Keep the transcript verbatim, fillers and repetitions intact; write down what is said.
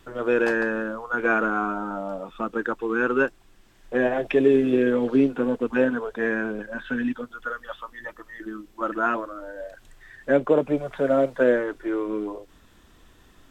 bisogna avere una gara fatta a Capoverde, e anche lì ho vinto, è andato bene, perché essere lì con tutta la mia famiglia che mi guardavano è, è ancora più emozionante, più,